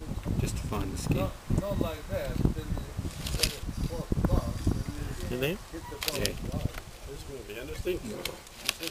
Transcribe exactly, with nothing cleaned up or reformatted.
Just to find the skin. Not, not like that, then you set it four o'clock and then you hit the ball. Yeah. This is going to be interesting.